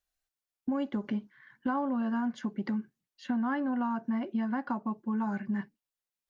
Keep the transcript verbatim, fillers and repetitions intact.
Muidugi, laulu- ja tantsupidu, see on ainulaadne ja väga populaarne.